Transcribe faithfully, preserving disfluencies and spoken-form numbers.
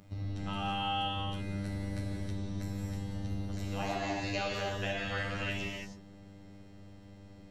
Um, let's see, do I have any skeleton better for it?